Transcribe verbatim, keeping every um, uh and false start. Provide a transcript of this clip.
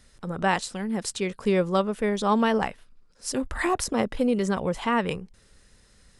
I'm a bachelor and have steered clear of love affairs all my life, so perhaps my opinion is not worth having.